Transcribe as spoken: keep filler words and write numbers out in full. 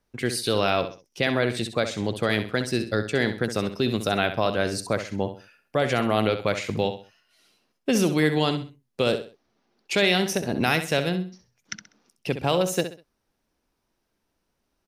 Hunter's still out. Cam Reddish is questionable. Taurean Prince is, or Taurean Prince on the Cleveland side, I apologize, is questionable. Rajon Rondo questionable. This is a weird one, but Trae Young sent at nine seven. Capella sent